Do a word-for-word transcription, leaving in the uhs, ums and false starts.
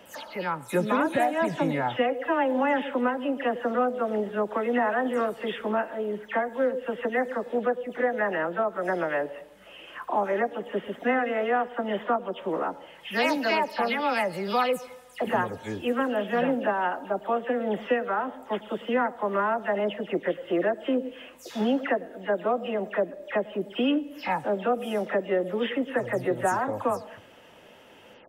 Ja čekala i moja šumadinka sa rodom iz okoline Aranđelovca iz Kragujevca se nekako ubaci pre mene, ali dobro, nema veze. Lepo ste se smijali, a ja sam je slabo čula. Želim da vas... Nema veze, izvolite. Da, Ivana, želim da pozdravim sve vas, pošto si jako mlada, neću ti persirati. Nikad da dobijem kad si ti, dobijem kad je Dušica, kad je Darko.